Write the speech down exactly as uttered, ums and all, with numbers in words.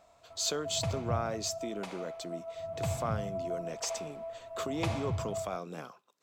Search the Rise Theater directory to find your next team. Create your profile now.